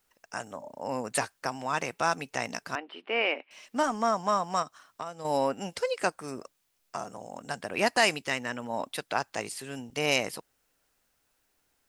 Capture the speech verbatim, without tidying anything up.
あの、雑貨もあれば、みたいな感じで、まあまあまあまあ、あの、うんとにかく、あの、なんだろう、屋台みたいなのもちょっとあったりするんで、そ